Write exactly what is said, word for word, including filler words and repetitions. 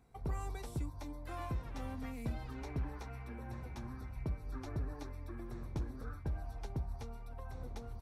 I promise you can count on me.